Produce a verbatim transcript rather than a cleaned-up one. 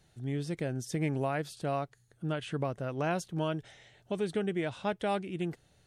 Music and singing livestock. I'm not sure about that last one. Well, there's going to be a hot dog eating